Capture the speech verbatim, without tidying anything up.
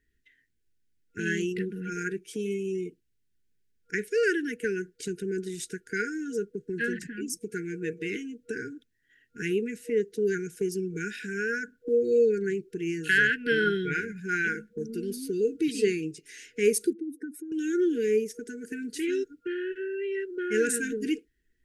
Aí, claro que... Aí falaram, né, que ela tinha tomado justa causa por conta uhum. disso, que tava bebendo e tal. Aí, minha filha, tu, ela fez um barraco na empresa. Ah, não. Um barraco. Tu não soube, gente. É isso que o povo tá falando. É isso que eu tava querendo te falar. Ela saiu gritando.